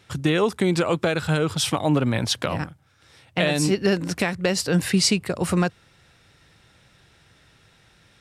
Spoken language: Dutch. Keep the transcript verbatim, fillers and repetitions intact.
gedeeld, kun je dus ook bij de geheugens van andere mensen komen. Ja. En, en het, het krijgt best een fysieke of een